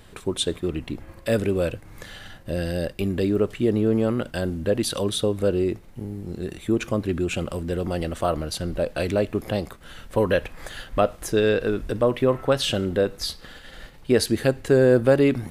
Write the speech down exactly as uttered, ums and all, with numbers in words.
food security everywhere uh, in the European Union, and that is also very mm, huge contribution of the Romanian farmers, and I, I'd like to thank for that. But uh, about your question, that yes, we had uh, very